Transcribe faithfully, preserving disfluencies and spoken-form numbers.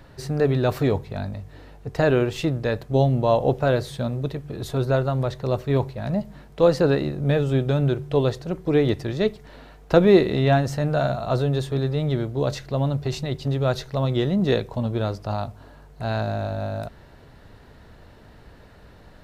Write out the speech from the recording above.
İçinde bir lafı yok yani. Terör, şiddet, bomba, operasyon bu tip sözlerden başka lafı yok yani. Dolayısıyla da mevzuyu döndürüp dolaştırıp buraya getirecek. Tabii yani senin de az önce söylediğin gibi bu açıklamanın peşine ikinci bir açıklama gelince konu biraz daha... Ee,